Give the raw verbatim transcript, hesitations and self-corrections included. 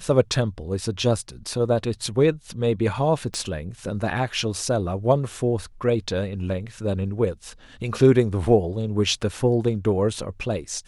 of a temple is adjusted so that its width may be half its length and the actual cella one-fourth greater in length than in width, including the wall in which the folding doors are placed.